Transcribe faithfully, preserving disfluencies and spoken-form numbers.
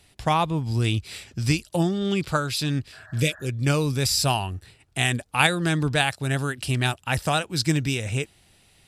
probably the only person that would know this song. And I remember back whenever it came out, I thought it was going to be a hit